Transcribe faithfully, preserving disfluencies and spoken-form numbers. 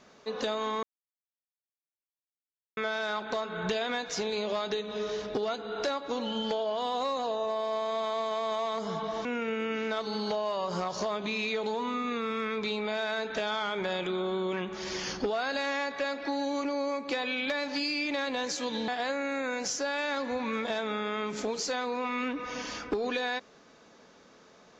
ما قدمت لغد واتقوا الله إن الله خبير بما تعملون ولا تكونوا كالذين نسوا الله أنساهم أنفسهم أولئك